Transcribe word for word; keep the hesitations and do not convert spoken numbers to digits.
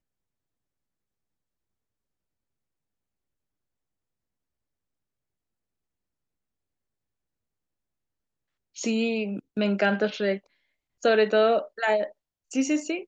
Sí, me encanta Shrek. Sobre todo la... Sí, sí, sí.